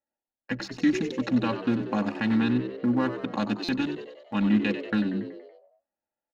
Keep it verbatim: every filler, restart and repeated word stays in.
Executions were conducted by the hangmen who worked at either Tyburn or Newgate Prison.